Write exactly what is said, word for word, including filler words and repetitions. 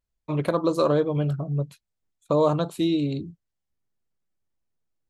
أمريكانا بلازا قريبة منها عامة. فهو هناك في